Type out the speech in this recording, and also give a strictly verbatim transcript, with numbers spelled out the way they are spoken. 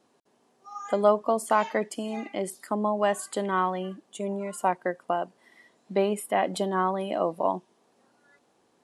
The local soccer team is Como West Janali Junior Soccer Club, based at Janali Oval.